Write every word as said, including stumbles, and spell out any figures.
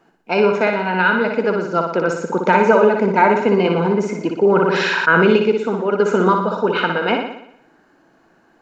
ايوه فعلا انا عامله كده بالظبط، بس كنت عايزه اقول لك، انت عارف ان مهندس الديكور عامل لي جبسون بورد في المطبخ والحمامات؟